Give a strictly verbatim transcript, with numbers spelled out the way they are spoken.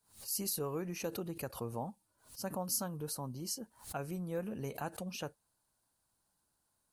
six rue du Château des Quatre Vents, cinquante-cinq, deux cent dix à Vigneulles-lès-Hattonchâtel